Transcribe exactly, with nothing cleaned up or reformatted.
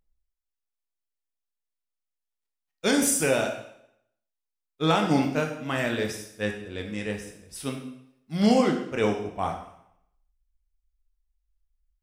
Însă, la nuntă, mai ales fetele, miresele, sunt mult preocupate.